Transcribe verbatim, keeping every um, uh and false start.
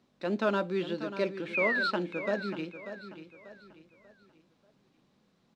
Quand on abuse de quelque chose, ça ne peut pas durer.